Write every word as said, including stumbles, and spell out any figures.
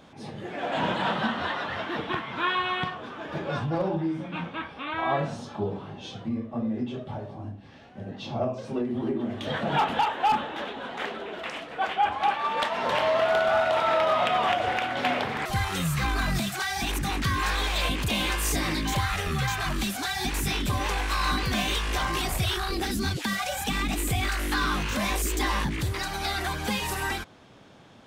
There's no reason our school should be a major pipeline in a child slavery ring.